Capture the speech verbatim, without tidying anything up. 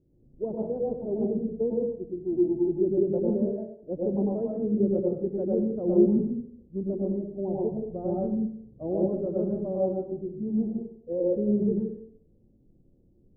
O acesso à saúde distante, do dia a dia da mulher, essa é uma parceria da Secretaria de Saúde, juntamente com a Volkswagen, onde, através do palavra executivo, é, tem um